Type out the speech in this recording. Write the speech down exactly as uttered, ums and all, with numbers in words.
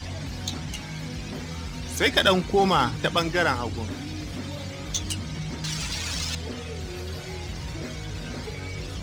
sai ka ɗan koma ta ɓangaren hagu.